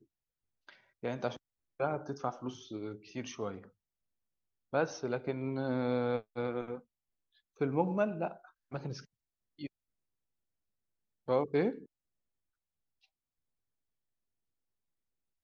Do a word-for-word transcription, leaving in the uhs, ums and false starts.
يعني انت عشان تشتريها بتدفع فلوس كتير شويه. بس لكن آه، آه، في المجمل لا، اماكن اسكندريه كتير. اه ايه.